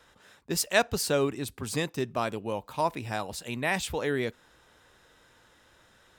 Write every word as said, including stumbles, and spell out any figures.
This episode is presented by the Well Coffee House, a Nashville area